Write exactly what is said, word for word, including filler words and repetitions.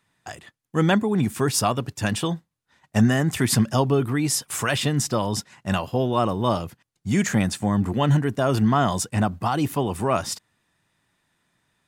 Remember when you first saw the potential? And then through some elbow grease, fresh installs, and a whole lot of love, you transformed one hundred thousand miles and a body full of rust